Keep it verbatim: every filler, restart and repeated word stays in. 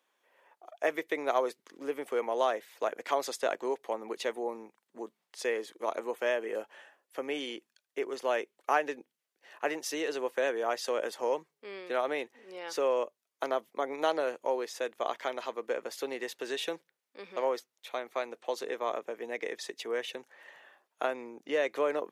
everything that I was living through in my life, like the council estate I grew up on, which everyone would say is like a rough area, for me, it was like, I didn't, I didn't see it as a rough area, I saw it as home, mm. do you know what I mean? Yeah. So, and I've, my nana always said that I kind of have a bit of a sunny disposition. Mm-hmm. I always try and find the positive out of every negative situation. And yeah, growing up